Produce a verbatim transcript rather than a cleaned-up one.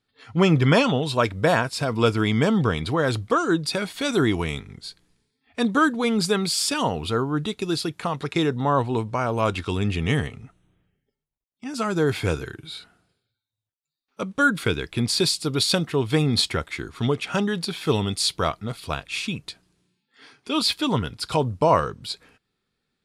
Winged mammals like bats have leathery membranes, whereas birds have feathery wings. And bird wings themselves are a ridiculously complicated marvel of biological engineering. As are their feathers. A bird feather consists of a central vein structure from which hundreds of filaments sprout in a flat sheet. Those filaments, called barbs,